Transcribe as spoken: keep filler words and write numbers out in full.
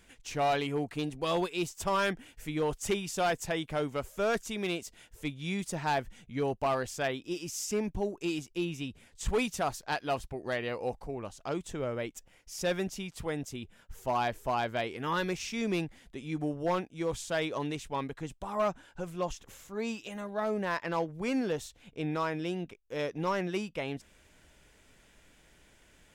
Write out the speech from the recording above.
Charlie Hawkins, well, it's time for your Teesside takeover. thirty minutes for you to have your borough say. It is simple, it is easy. Tweet us at Love Sport Radio or call us oh two oh eight, seventy, twenty, five five eight. And I'm assuming that you will want your say on this one because Borough have lost three in a row now and are winless in nine league, uh, nine league games.